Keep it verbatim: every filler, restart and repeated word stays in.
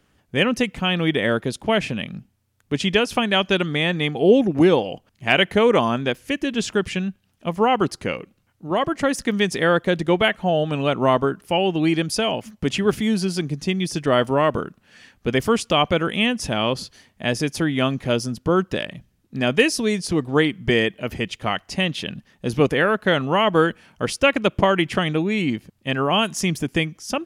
They don't take kindly to Erica's questioning, but she does find out that a man named Old Will had a coat on that fit the description of Robert's coat. Robert tries to convince Erica to go back home and let Robert follow the lead himself, but she refuses and continues to drive Robert. But they first stop at her aunt's house as it's her young cousin's birthday. Now this leads to a great bit of Hitchcock tension, as both Erica and Robert are stuck at the party trying to leave, and her aunt seems to think something